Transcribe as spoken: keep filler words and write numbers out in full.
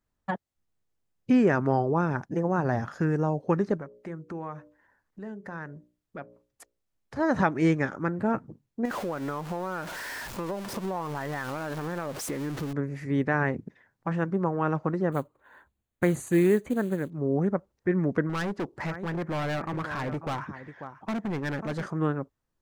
พี่อะมองว่าเรียกว่าอะไรอะคือเราควรที่จะแบบเตรียมตัวเรื่องการแบบถ้าจะทำเองอะมันก็ไม่ควรเนาะเพราะว่าเราต้องทดลองหลายอย่างแล้วเราจะทำให้เราแบบเสียเงินทุนไปฟรีๆได้เพราะฉะนั้นพี่มองว่าเราควรที่จะแบบไปซื้อที่มันเป็นแบบหมูที่แบบเป็นหมูเป็นไม้จุกแพ็คมาเรียบร้อยแล้วเอามาขายดีกว่าเพราะถ้าเป็นอย่างนั้นอะเราจะคำนวณกับ